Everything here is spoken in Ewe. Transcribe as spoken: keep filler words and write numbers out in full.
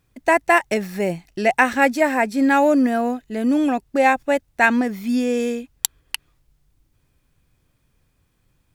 Nutata eve le axadzi axadzi na wo nɔewo le nuŋlɔkpea ƒe tame vie.